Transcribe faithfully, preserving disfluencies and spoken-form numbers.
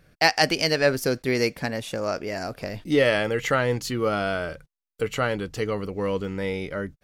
At, at the end of episode three, they kind of show up. Yeah, okay. Yeah, and they're trying to uh, they're trying to take over the world, and they are